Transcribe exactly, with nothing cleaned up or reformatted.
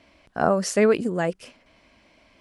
Oh, say what you like.